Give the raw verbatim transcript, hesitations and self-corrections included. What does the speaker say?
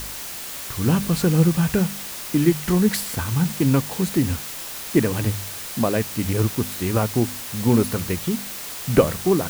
ठुला पसलहरूबाट इलेक्ट्रोनिक्स सामान किन्न खोज्दिनँ, किनभने मलाई तिनीहरूको सेवाको गुणस्तरदेखि डर पो लाग्छ।